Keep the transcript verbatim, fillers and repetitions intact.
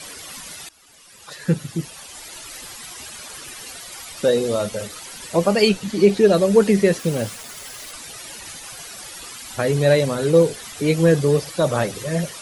सही बात है। और पता है एक एक चीज बताता हूँ वो टीसीएस की मैं, भाई मेरा ये मान लो एक मेरे दोस्त का भाई है,